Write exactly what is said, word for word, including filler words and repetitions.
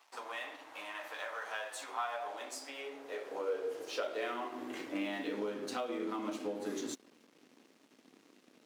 The wind, and if it ever had too high of a wind speed, it would shut down, and it would tell you how much voltage is